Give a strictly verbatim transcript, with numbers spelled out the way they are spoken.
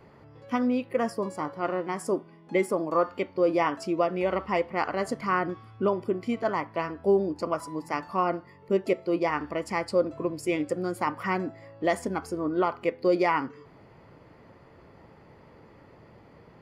ทั้งนี้กระทรวงสาธารณสุขได้ส่งรถเก็บตัวอย่างชีวนิรภัยพระราชทานลงพื้นที่ตลาดกลางกุ้งจังหวัดสมุทรสาครเพื่อเก็บตัวอย่างประชาชนกลุ่มเสี่ยงจำนวนสามคันและสนับสนุนหลอดเก็บตัวอย่าง